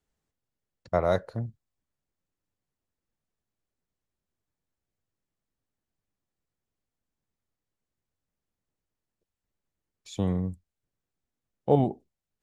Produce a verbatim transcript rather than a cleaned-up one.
Caraca. Sim. Ou